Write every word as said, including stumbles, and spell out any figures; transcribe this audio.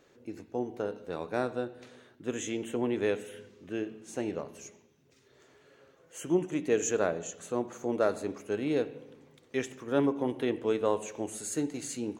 e de Ponta Delgada, dirigindo-se a um universo de cem idosos. Segundo critérios gerais que serão aprofundados em portaria, este programa contempla idosos com sessenta e cinco